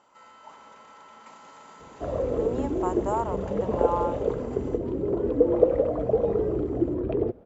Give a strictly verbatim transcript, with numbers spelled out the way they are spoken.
мне подарок два